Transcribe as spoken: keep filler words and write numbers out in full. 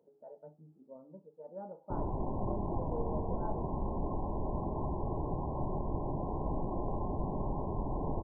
stare pacifico, invece sei arrivato qua, poi